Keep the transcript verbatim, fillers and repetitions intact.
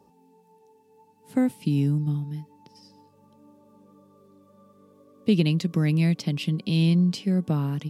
for a few moments. Beginning to bring your attention into your body,